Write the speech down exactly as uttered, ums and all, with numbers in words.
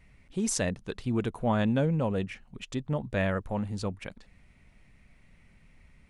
He said that he would acquire no knowledge which did not bear upon his object.